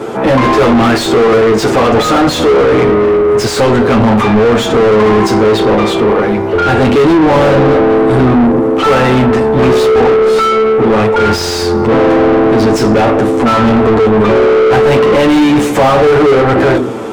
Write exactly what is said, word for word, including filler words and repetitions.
And to tell my story, it's a father-son story, it's a soldier come home from war story, it's a baseball story. I think anyone who played youth sports would like this book, because it's about the forming believer. I think any father who ever coached